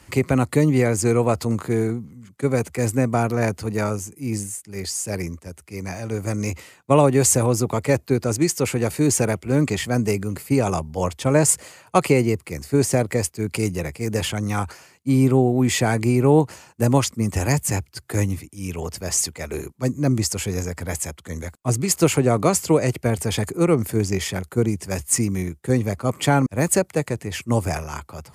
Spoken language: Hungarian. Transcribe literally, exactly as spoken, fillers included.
Képen a könyvjelző rovatunk következne, bár lehet, hogy az ízlés szerintet kéne elővenni. Valahogy összehozzuk a kettőt, az biztos, hogy a főszereplőnk és vendégünk Fiala Borcsa lesz, aki egyébként főszerkesztő, két gyerek édesanyja, író, újságíró, de most mint receptkönyvírót vesszük elő. Vagy nem biztos, hogy ezek receptkönyvek. Az biztos, hogy a Gasztró egypercesek örömfőzéssel körítve című könyve kapcsán recepteket és novellákat